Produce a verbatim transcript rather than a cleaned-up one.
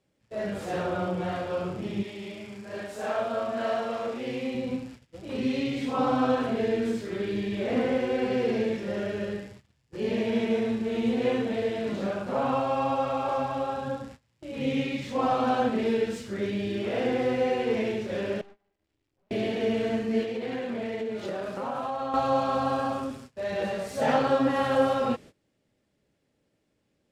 B'Tselem Elohim, B'Tselem Elohim, each one is created in the image of God. Each one is created in the image of God. B'Tselem Elohim.